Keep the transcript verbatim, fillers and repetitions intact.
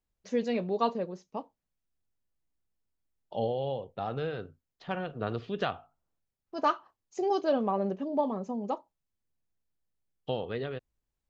둘 중에 뭐가 되고 싶어? 어, 나는 차라리, 나는 후자. 후자? 친구들은 많은데 평범한 성적? 어, 왜냐면